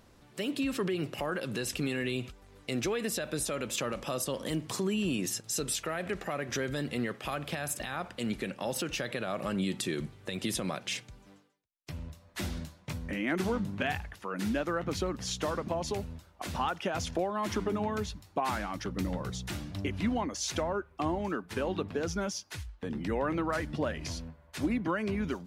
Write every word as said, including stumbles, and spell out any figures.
Thank you for being part of this community. Enjoy this episode of Startup Hustle, and please subscribe to Product Driven in your podcast app, and you can also check it out on YouTube. Thank you so much. And we're back for another episode of Startup Hustle, a podcast for entrepreneurs by entrepreneurs. If you want to start, own, or build a business, then you're in the right place. We bring you the